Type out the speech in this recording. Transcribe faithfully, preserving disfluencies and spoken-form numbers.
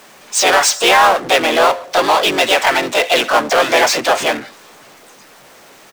Sébastien Demelot tomó inmediatamente el control de la situación.